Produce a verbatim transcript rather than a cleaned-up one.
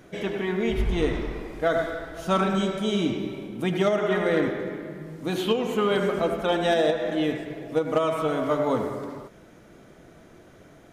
Эти привычки, как сорняки, выдергиваем, высушиваем, отстраняя их, выбрасываем в огонь.